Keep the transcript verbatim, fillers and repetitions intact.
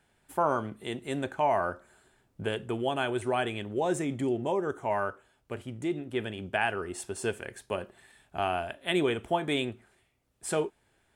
firm in, in the car that the one I was riding in was a dual motor car, but he didn't give any battery specifics. But uh, anyway, the point being, so